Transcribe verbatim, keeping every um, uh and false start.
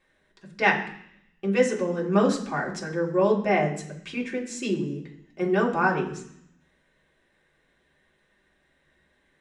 of deck, invisible in most parts under rolled beds of putrid seaweed and no bodies.